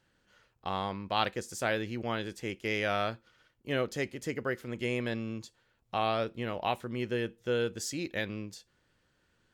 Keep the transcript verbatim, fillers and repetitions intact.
Um, Boticus decided that he wanted to take a, uh, you know, take take a break from the game and, uh, you know, offer me the the the seat. And